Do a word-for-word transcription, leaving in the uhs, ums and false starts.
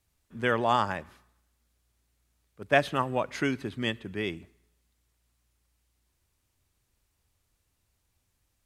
they're live. But that's not what truth is meant to be.